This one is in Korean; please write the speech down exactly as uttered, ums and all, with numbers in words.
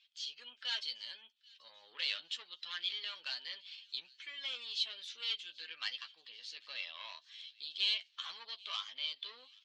지금까지는 어, 올해 연초부터 한 일 년간은 인플레이션 수혜주들을 많이 갖고 계셨을 거예요. 이게 아무것도 안 해도